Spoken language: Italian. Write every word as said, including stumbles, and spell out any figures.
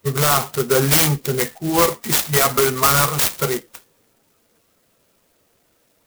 Glatt dall'Internet Curtis di Albemarle Street.